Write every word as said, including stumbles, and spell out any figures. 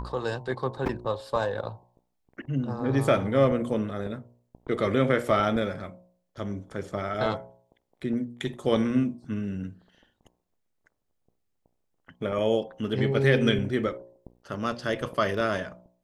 คนเลยเป็นคนผลิตหลอดไฟเหรออืมเอ่อเอดิสันก็เป็นคนอะไรนะเกี่ยวกับเรื่องไฟฟ้าเนี่ยแหละครับทำไฟฟ้าครับคิดคิดค้นอืมแล้วมันจะเอมีประเทศหนึ่งที่อแบบสามารถใช้กับไฟได้อะ